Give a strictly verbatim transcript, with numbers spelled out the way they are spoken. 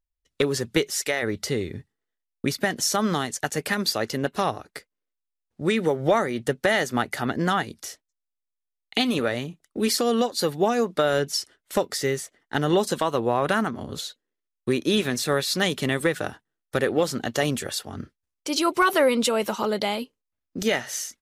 It was a bit scary too. We spent some nights at a campsite in the park. We were worried the bears might come at night. Anyway, we saw lots of wild birds, foxes, and a lot of other wild animals. We even saw a snake in a river, but it wasn't a dangerous one. Did your brother enjoy the holiday? Yes,